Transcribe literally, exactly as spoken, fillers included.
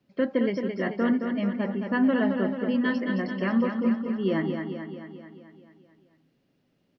Aristóteles y Platón enfatizando las doctrinas en las que ambos coincidían.